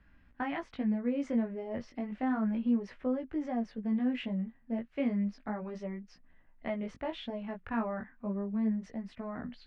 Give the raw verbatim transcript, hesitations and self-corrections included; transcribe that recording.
I asked him the reason of this, and found that he was fully possessed with the notion that Fins are wizards, and especially have power over winds and storms.